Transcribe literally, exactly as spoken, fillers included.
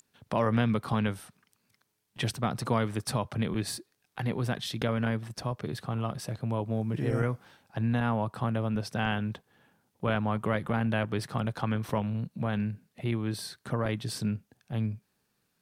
but I remember kind of just about to go over the top, and it was and it was actually going over the top. It was kind of like Second World War material, yeah. And now I kind of understand where my great granddad was kind of coming from when he was courageous and and